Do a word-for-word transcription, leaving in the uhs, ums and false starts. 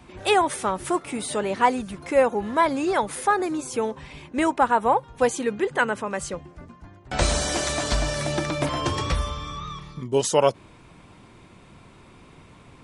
Et enfin, focus sur les rallyes du cœur au Mali en fin d'émission. Mais auparavant, voici le bulletin d'information. Bonsoir à